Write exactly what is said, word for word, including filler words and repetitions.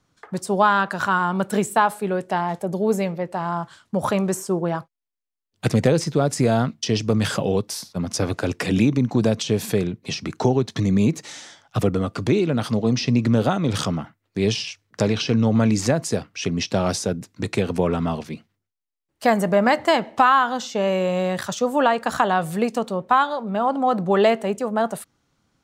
בצורה ככה מטריסה אפילו את הדרוזים ואת המוחים בסוריה. את מתארת סיטואציה שיש בה מחאות, המצב הכלכלי בנקודת שפל, יש ביקורת פנימית, אבל במקביל אנחנו רואים שנגמרה המלחמה, ויש תהליך של נורמליזציה של משטר אסד בקרב העולם הערבי. כן, זה באמת פער שחשוב אולי ככה להבליט אותו, פער מאוד מאוד בולט, הייתי אומרת,